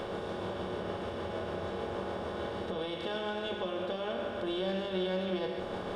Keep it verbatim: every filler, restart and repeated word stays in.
તો વેચાણ અને પડતર પ્રિય અને રિયાની